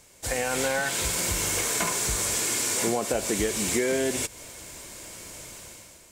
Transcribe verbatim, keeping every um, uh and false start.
pan there. We want that to get good.